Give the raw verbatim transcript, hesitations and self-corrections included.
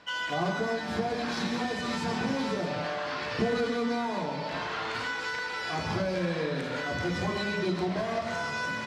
Encore une fois, les Chinoises qui s'imposent pour le moment. Après, après trois minutes de combat.